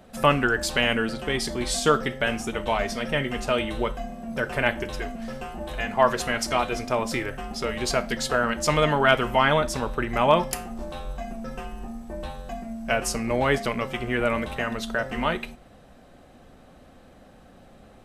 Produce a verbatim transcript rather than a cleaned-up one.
thunder expanders, which basically circuit bends the device, and I can't even tell you what they're connected to. And Harvestman Scott doesn't tell us either, so you just have to experiment. Some of them are rather violent, some are pretty mellow. Add some noise, don't know if you can hear that on the camera's crappy mic.